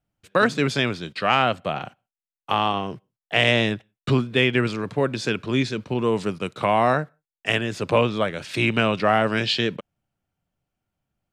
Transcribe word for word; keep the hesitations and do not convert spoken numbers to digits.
First, they were saying it was a drive-by. Um, and they, there was a report that said the police had pulled over the car, and it's supposed to like a female driver and shit.